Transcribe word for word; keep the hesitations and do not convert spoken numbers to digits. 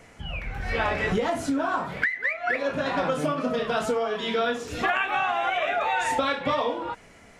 Yes, you have. We're going to play a couple of songs, I think, if that's alright with you guys. Spag Bowl?